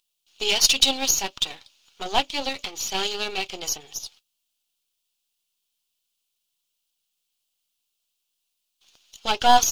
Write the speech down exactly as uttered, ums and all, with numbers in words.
The estrogen receptor, molecular and cellular mechanisms. Like all